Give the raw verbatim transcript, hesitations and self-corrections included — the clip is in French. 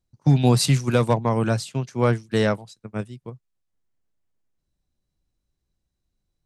Du coup, moi aussi, je voulais avoir ma relation, tu vois, je voulais avancer dans ma vie, quoi.